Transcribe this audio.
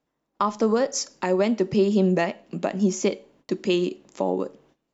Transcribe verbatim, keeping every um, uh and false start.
Afterwards I went to pay him back but he said to pay it forward